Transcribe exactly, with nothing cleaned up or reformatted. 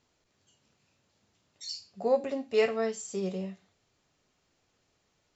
гоблин первая серия